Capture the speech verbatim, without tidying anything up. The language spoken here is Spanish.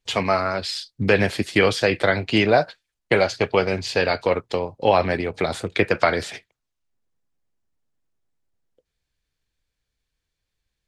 mucho más beneficiosa y tranquila que las que pueden ser a corto o a medio plazo. ¿Qué te parece?